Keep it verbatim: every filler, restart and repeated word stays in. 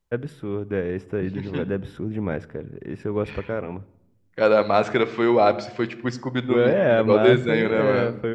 É absurdo, é. Esse daí do advogado é absurdo demais, cara. Esse eu gosto pra caramba. Cara, a máscara foi o ápice. Foi tipo o Scooby-Doo mesmo. É, a Igual máscara, desenho, né, é, mano? foi